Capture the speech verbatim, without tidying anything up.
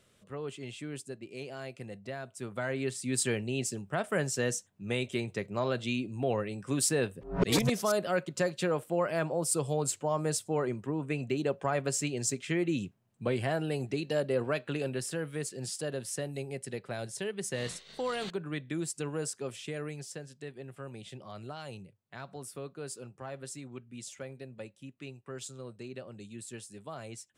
Approach ensures that the A I can adapt to various user needs and preferences, making technology more inclusive. The unified architecture of four M also holds promise for improving data privacy and security. By handling data directly on the service instead of sending it to the cloud services, four M could reduce the risk of sharing sensitive information online. Apple's focus on privacy would be strengthened by keeping personal data on the user's device,